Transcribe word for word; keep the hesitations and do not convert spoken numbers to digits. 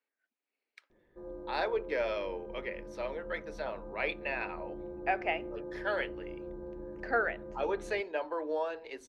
I would go, okay, so I'm gonna break this down right now, Okay. like currently. Current. I would say number one is